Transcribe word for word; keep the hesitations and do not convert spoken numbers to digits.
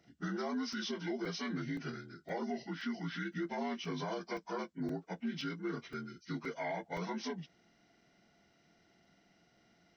निन्यानवे फीसद लोग ऐसा नहीं करेंगे और वो खुशी खुशी ये पांच हजार का कड़क नोट अपनी जेब में रख लेंगे, क्योंकि आप और हम सब